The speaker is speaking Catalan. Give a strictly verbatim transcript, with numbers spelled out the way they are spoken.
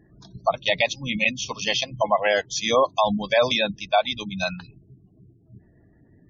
perquè aquests moviments sorgeixen com a reacció al model identitari dominant.